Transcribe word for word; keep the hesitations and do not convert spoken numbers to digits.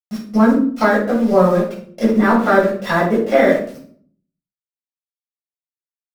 One part of Warwick is now part of Padgett Parish.